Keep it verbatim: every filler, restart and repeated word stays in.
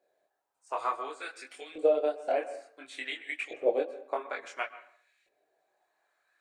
Saccharose, Zitronensäure, Salz und Chilinhydrochlorid kommen bei Geschmack.